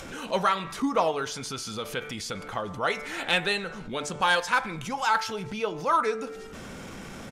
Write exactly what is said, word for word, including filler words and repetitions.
around two dollars since this is a fifty cent card, right? And then once a buyout's happening, you'll actually be alerted